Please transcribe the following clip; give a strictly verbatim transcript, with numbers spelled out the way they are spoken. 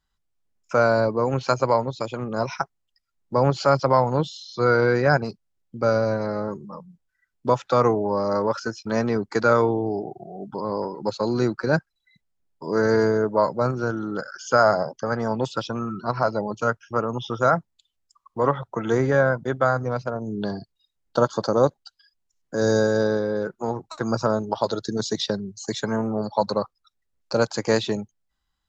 فبقوم الساعة سبعة ونص عشان ألحق. بقوم الساعة سبعة ونص، آه، يعني ب... بفطر و- واغسل سناني وكده وب- وبصلي وكده. وبنزل الساعة تمانية ونص عشان ألحق زي ما قلت لك في فرق نص ساعة. بروح الكلية بيبقى عندي مثلا ثلاث فترات. آه، ممكن مثلا محاضرتين وسيكشن سيكشنين ومحاضرة، ثلاث سكاشن.